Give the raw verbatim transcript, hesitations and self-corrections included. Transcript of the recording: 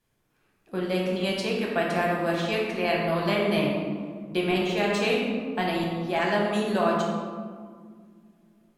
ઉલ્લેખનીય છે કે પંચાણું વર્ષીય ક્લેર નોલેનને ડિમેન્શિયા છે અને યાલમી લોજ